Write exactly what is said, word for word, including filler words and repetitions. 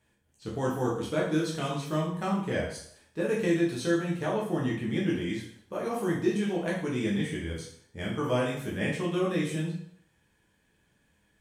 Support for Perspectives comes from Comcast, dedicated to serving California communities by offering digital equity initiatives and providing financial donations